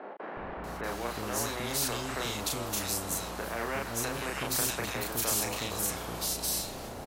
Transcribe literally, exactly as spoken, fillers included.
There was no need for prisons. The Arabs simply confiscated the horses.